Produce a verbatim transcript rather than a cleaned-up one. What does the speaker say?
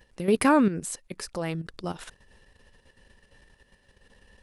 "There he comes!" exclaimed Bluff.